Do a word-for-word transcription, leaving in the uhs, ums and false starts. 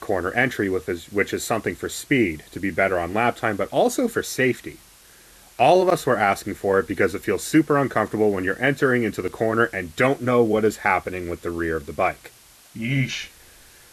corner entry, with his, which is something for speed, to be better on lap time, but also for safety. All of us were asking for it because it feels super uncomfortable when you're entering into the corner and don't know what is happening with the rear of the bike. Yeesh.